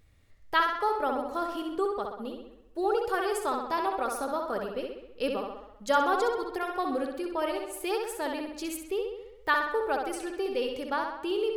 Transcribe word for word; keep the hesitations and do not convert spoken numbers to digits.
ତାଙ୍କ ପ୍ରମୁଖ ହିନ୍ଦୁ ପତ୍ନୀ ପୁଣି ଥରେ ସନ୍ତାନ ପ୍ରସବ କରିବେ ଏବଂ ଯମଜ ପୁତ୍ରଙ୍କ ମୃତ୍ୟୁ ପରେ ଶେଖ୍ ସଲିମ୍ ଚିସ୍ତି ତାଙ୍କୁ ପ୍ରତିଶ୍ରୁତି ଦେଇଥିବା ତିନି